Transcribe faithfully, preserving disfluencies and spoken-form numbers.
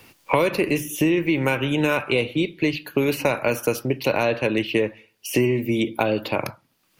Heute ist Silvi Marina erheblich größer als das mittelalterliche Silvi Alta.